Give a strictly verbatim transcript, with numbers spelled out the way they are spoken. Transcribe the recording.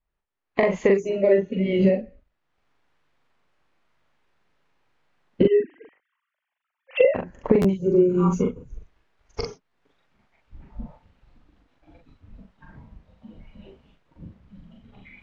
Essere singolo e felice. Quindi direi di sì.